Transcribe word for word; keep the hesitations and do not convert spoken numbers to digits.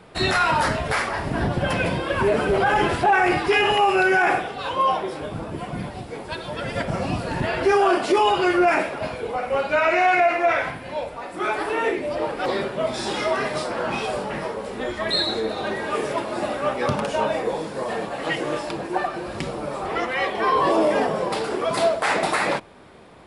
Hey, get over there! You and Jordan, Rick! Put that in, Rick!